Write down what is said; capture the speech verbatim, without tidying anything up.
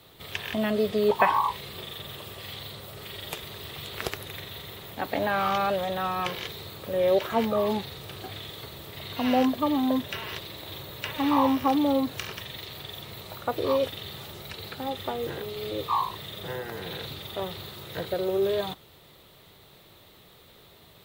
นั่งดีๆปะเอาไปนอนไปนอนเร็วเข้ามุมเข้ามุมเข้ามุมเข้ามุมเข้ามุมเข้าไปอีกเข้าไปอีกอ่าเราจะรู้เรื่อง